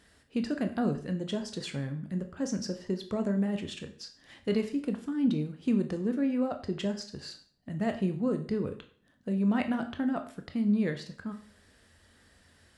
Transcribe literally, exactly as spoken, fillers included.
He took an oath in the justice room in the presence of his brother magistrates that if he could find you he would deliver you up to justice, and that he would do it, though you might not turn up for ten years to come.